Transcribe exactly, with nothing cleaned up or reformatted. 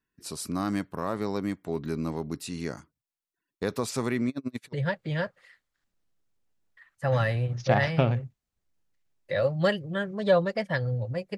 с нами правилами подлинного бытия. Это современный đi hết đi hết xong rồi tôi thấy kiểu mới nó mới vô mấy cái thằng mấy cái